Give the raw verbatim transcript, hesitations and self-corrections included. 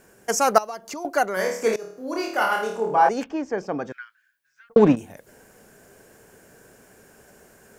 ऐसा दावा क्यों कर रहे हैं, इसके लिए पूरी कहानी को बारीकी से समझना जरूरी है।